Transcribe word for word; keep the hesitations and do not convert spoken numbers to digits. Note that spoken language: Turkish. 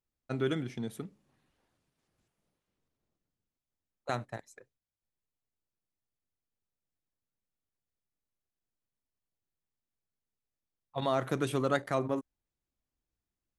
Sen de öyle mi düşünüyorsun? Tam tersi. Ama arkadaş olarak kalmalı.